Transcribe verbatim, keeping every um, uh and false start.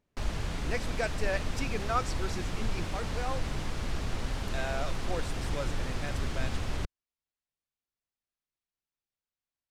Next we got uh, Tegan Knox versus Indi Hartwell. Uh, of course, this was an enhancement match